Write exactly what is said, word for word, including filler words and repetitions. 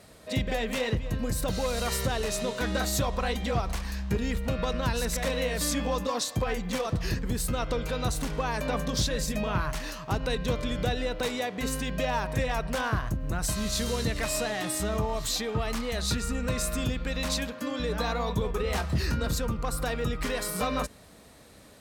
Тебя верить, мы с тобой расстались, но когда все пройдет, рифмы банальны, скорее всего дождь пойдет. Весна только наступает, а в душе зима. Отойдет ли до лета, я без тебя, ты одна. Нас ничего не касается, общего нет. Жизненные стили перечеркнули дорогу бред. На всем поставили крест, за нас